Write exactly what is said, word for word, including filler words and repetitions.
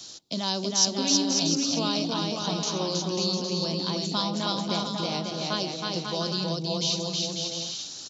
And I would scream and cry uncontrollably when I found out that their height, the body wash